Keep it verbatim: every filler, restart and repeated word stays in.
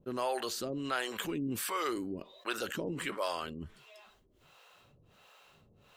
an older son named Qing Fu with a concubine.